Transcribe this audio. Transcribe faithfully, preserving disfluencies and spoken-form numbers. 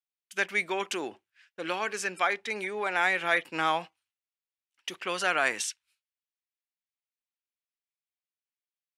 that we go to. The Lord is inviting you and I right now to close our eyes